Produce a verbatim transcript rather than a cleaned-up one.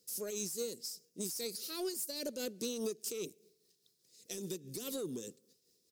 phrase is. And you say, how is that about being a king? And the government